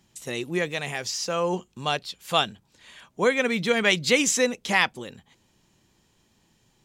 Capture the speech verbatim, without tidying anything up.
Today, we are going to have so much fun. We're going to be joined by Jason Kaplan.